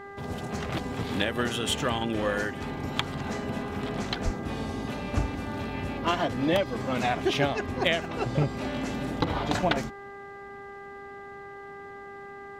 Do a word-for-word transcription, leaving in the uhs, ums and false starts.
Never's a strong word. I have never run out of chump, ever. I just want to